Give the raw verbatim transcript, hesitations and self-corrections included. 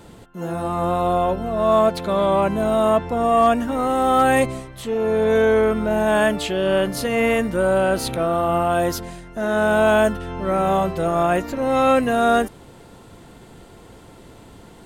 Thou art gone up on high to mansions in the skies, and round thy throne and